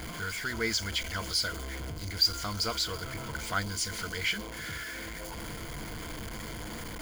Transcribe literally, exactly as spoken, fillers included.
There are three ways in which you can help us out. You can give us a thumbs up so other people can find this information.